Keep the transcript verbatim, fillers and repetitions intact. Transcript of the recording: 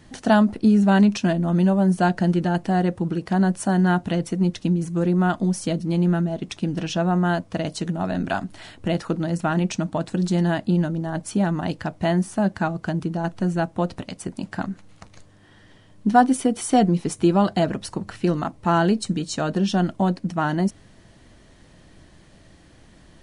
Trump i zvanično je nominovan za kandidata republikanaca na predsjedničkim izborima u Sjedinjenim Američkim Državama trećeg novembra. Prethodno je zvanično potvrđena i nominacija Mikea Pencea kao kandidata za potpredsjednika. dvadeset sedmi festival evropskog filma Palić biće održan od dvanaestog